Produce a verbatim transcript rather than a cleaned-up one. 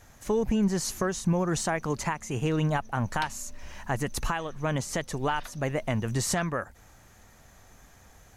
Philippines' first motorcycle taxi hailing app, Angkas, as its pilot run is set to lapse by the end of December.